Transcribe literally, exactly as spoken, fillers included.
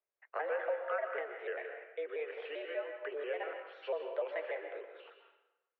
Advertencia. Virgilio Piñera son dos ejemplos.